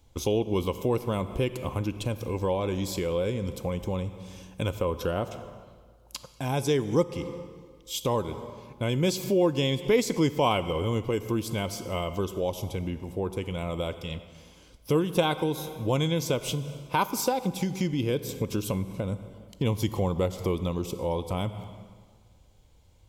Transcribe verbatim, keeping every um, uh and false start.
Sold was a fourth round pick, one hundred tenth overall out of U C L A in the twenty twenty N F L draft. As a rookie, started. Now, he missed four games, basically five, though. He only played three snaps uh, versus Washington before taking out of that game. thirty tackles, one interception, half a sack, and two Q B hits, which are some kind of, you don't see cornerbacks with those numbers all the time.